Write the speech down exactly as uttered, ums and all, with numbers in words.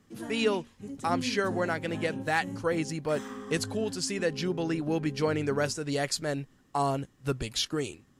feel. I'm sure we're not going to get that crazy, but it's cool to see that Jubilee will be joining the rest of the X-Men on the big screen.